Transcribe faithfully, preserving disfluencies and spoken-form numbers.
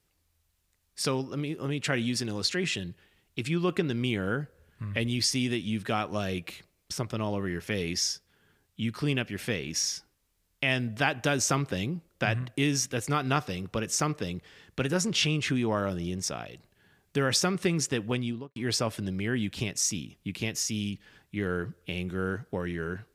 So let me let me try to use an illustration. If you look in the mirror mm. and you see that you've got like something all over your face, you clean up your face, and that does something. That mm-hmm. is that's not nothing, but it's something. But it doesn't change who you are on the inside. There are some things that when you look at yourself in the mirror, you can't see. You can't see your anger or your